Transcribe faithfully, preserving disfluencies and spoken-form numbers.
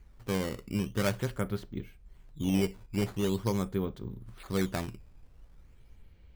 то ну, ты растешь, когда ты спишь. И если, условно, ты вот в свои там